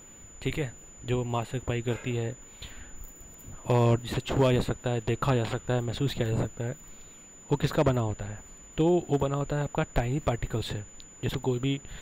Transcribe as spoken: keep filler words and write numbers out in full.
ठीक है, जो मासिक पाई करती है और जिसे छुआ जा सकता है, देखा जा सकता है, महसूस किया जा सकता है, वो किसका बना होता है? तो वो बना होता है आपका टाइनी पार्टिकल से। जैसे कोई भी